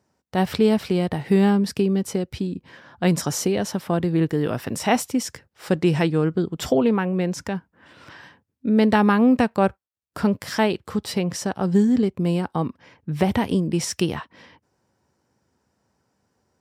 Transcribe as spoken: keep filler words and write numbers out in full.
Der er flere og flere, der hører om skematerapi og interesserer sig for det, hvilket jo er fantastisk, for det har hjulpet utrolig mange mennesker. Men der er mange, der godt konkret kunne tænke sig at vide lidt mere om, hvad der egentlig sker.